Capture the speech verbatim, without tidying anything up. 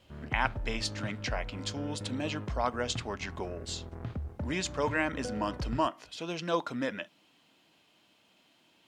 app-based drink tracking tools to measure progress towards your goals. R I A's program is month to month, so there's no commitment.